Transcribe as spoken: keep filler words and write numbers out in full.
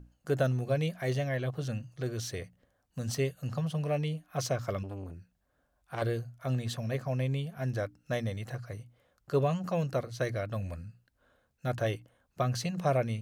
गोदान मुगानि आइजें-आइलाफोरजों लोगोसे मोनसे ओंखाम संग्रानि आसा खालामदोंमोन, आरो आंनि संनाय-खावनायनि आनजाद नायनायनि थाखाय गोबां काउन्टार जायगा दंमोन, नाथाय बांसिन भारानि